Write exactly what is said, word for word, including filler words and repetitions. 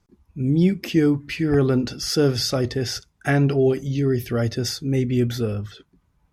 Mucopurulent cervicitis and or urethritis may be observed.